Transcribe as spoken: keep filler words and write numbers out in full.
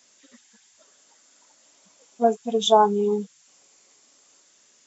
воздержание